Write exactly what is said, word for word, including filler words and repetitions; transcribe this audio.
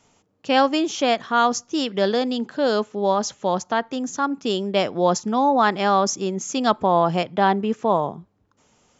Kelvin shared how steep the learning curve was for starting something that was no one else in Singapore had done before